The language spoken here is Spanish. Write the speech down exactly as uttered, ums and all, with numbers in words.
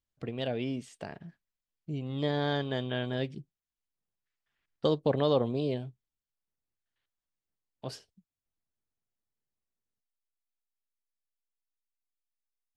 Primera vista. Y no, no, no, no. Todo por no dormir. O sea,